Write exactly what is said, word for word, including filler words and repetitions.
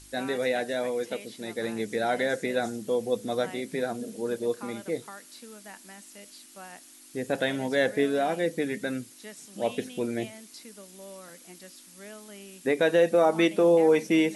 चंदे भाई आ जाओ, ऐसा कुछ नहीं करेंगे। फिर आ गया, फिर हम तो बहुत मज़ा किए, फिर हम पूरे दोस्त मिलके जैसा टाइम हो गया फिर आ गए, फिर रिटर्न वापस स्कूल में। देखा जाए तो अभी तो वैसी